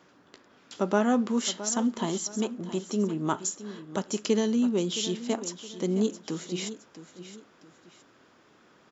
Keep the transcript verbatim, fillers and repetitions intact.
Barbara Bush sometimes made biting remarks, particularly when she felt the need to